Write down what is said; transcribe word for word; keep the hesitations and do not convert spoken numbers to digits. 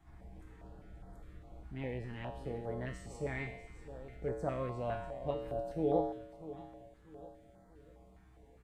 Mirror isn't absolutely necessary, but it's always a helpful tool.